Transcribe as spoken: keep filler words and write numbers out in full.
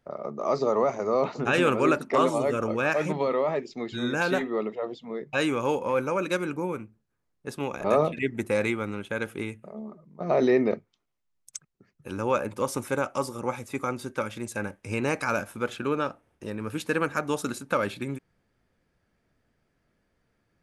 آه، ده اصغر واحد اه. ايوه انا بقول انا لك بتتكلم عن اصغر أك- واحد. اكبر واحد اسمه شو- لا تشيبي لا، ولا مش عارف اسمه ايه. ايوه هو هو اللي هو اللي جاب الجون، اسمه اه. اتشيريب تقريبا، أنا مش عارف ايه. آه، ما علينا. اللي هو انتوا اصلا فرق اصغر واحد فيكم عنده ستة وعشرين سنه هناك على في برشلونه، يعني ما فيش تقريبا حد وصل ل ستة وعشرين دي.